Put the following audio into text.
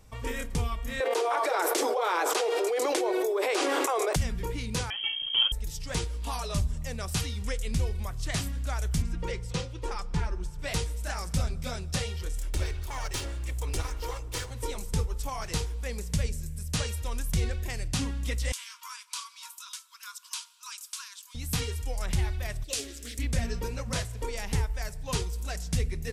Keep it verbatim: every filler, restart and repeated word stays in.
I got two eyes, one for women, one for hate. I'm the M V P, not get it straight. Holla, N L C written over my chest. Got a crucifix over top, out of respect. Styles gun, gun, dangerous, red carded. If I'm not drunk, guarantee I'm still retarded. Famous faces displaced on this independent group. Get your hair right, mommy, it's the liquid ass crew. Lights flash when you see it's for a half-ass clothes. We be better than the rest if we had half-ass flows. Fletch nigga.